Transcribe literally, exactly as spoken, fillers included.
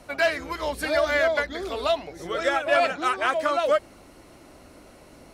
Today, we're going to send your ass back to Columbus. Well, goddamn it, I, I come for